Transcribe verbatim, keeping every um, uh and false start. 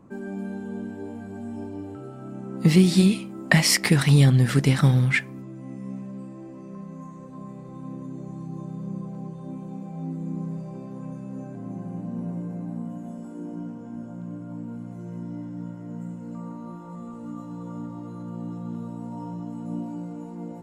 Veillez à ce que rien ne vous dérange.